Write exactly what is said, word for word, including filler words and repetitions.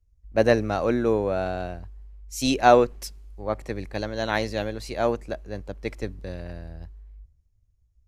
بدل ما اقول له سي اوت واكتب الكلام اللي انا عايز يعمله سي اوت، لا ده انت بتكتب